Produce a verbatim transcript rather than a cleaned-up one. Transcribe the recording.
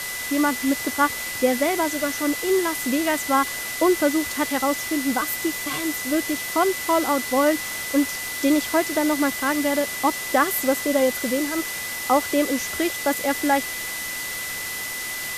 jemanden mitgebracht, der selber sogar schon in Las Vegas war und versucht hat herauszufinden, was die Fans wirklich von Fallout wollen und den ich heute dann nochmal fragen werde, ob das, was wir da jetzt gesehen haben, auch dem entspricht, was er vielleicht